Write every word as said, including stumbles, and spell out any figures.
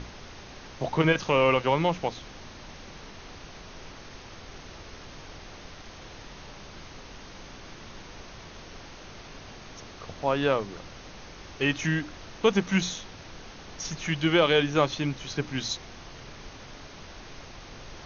Pour connaître euh, l'environnement, je pense. C'est incroyable. Et tu... Toi, t'es plus... Si tu devais réaliser un film, tu serais plus